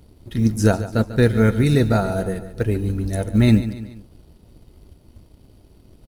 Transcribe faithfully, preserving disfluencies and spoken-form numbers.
utilizzata per rilevare preliminarmente